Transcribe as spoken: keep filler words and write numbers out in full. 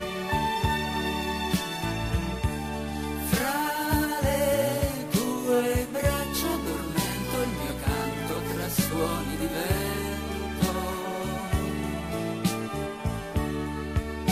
Suoni di vento